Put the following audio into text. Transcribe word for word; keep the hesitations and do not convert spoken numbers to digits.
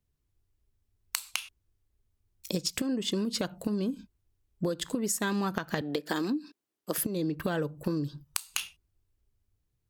ekitundu kimu kya kkumi bw'okikubisaamu akakadde kamu ofuna emitwalo kkumi.